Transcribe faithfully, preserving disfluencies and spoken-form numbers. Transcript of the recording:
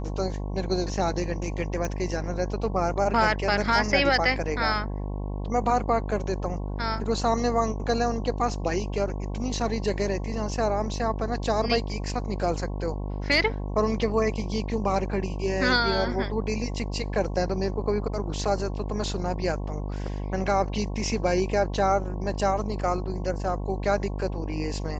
तो मेरे को जैसे आधे घंटे एक घंटे बाद कहीं जाना रहता तो बार बार घर बार के बार, अंदर हाँ कौन सही गाड़ी बात है। पार्क करेगा। हाँ तो मैं बाहर पार्क कर देता हूँ। फिर हाँ। वो सामने वो अंकल है, उनके पास बाइक है और इतनी सारी जगह रहती है जहाँ से आराम से आप है ना चार नहीं। बाइक एक साथ निकाल सकते हो। फिर पर उनके वो है कि ये क्यों बाहर खड़ी है ये और हाँ वो, हाँ। तो वो डेली चिक चिक करता है। तो मेरे को कभी कभार गुस्सा आ जाता है तो मैं सुना भी आता हूँ। मैंने कहा आपकी इतनी सी बाइक है, आप चार मैं चार निकाल दूं इधर से, आपको क्या दिक्कत हो रही है इसमें।